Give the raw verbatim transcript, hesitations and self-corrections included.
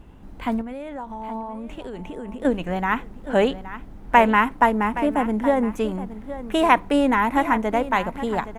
แพนยังไม่ได้ลองที่อื่นที่อื่นที่อื่นอีกเลยนะเฮ้ยไปไหมไปไหมพี่ไปเป็นเพื่อนจริงพี่แฮปปี้นะถ้าทันจะได้ไปกับพี่อ่ะ